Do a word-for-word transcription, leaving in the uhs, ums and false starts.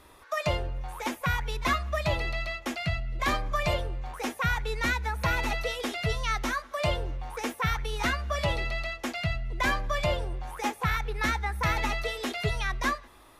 Pulim, cê sabe dar um pulim. Dá um pulim, cê sabe na dança da quiliquinha. Dá um pulim, cê sabe dar um pulim. Dá um pulim, cê sabe na dança da quiliquinha. Dá um